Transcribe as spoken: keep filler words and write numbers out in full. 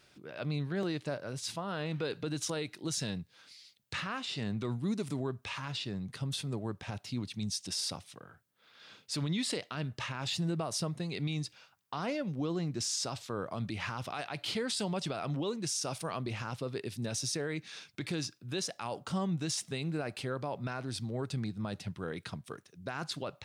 I mean, really, if that, that's fine. But, but it's like, listen, passion, the root of the word passion comes from the word pati, which means to suffer. So when you say I'm passionate about something, it means I am willing to suffer on behalf. I, I care so much about it. I'm willing to suffer on behalf of it if necessary, because this outcome, this thing that I care about matters more to me than my temporary comfort. That's what